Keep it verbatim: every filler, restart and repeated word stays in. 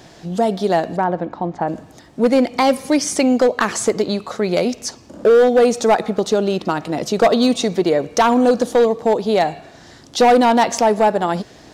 Regular, relevant content. Within every single asset that you create, always direct people to your lead magnet. You've got a YouTube video, download the full report here. Join our next live webinar.